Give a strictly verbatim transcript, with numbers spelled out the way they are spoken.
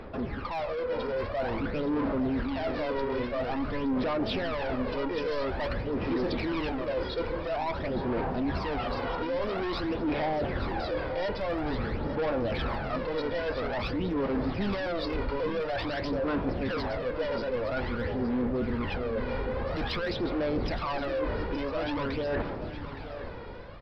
Carl Urban's really funny. Herzog's really funny. John Cheryl, he's a comedian, so they're all kind of great. And so the only reason that we had, so Anton was born in Russia. But his parents are Russian. He knows the real Russian accent as well as anyone. The choice was made to honor the original character.